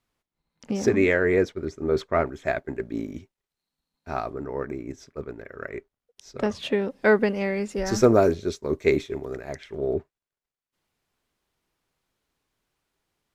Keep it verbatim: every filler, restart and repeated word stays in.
Yeah. city areas where there's the most crime just happen to be uh, minorities living there, right? So That's true. Urban areas, so yeah. sometimes it's just location with an actual